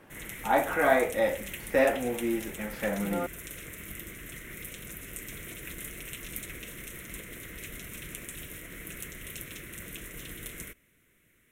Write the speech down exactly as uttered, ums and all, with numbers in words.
I cry at sad movies and family.